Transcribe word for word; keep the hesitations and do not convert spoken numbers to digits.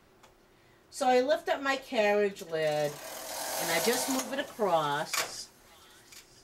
So I lift up my carriage lid, and I just move it across,